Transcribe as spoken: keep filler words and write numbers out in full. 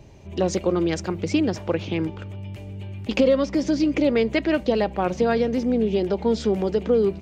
las economías campesinas, por ejemplo. Y queremos que esto se incremente, pero que a la par se vayan disminuyendo consumos de productos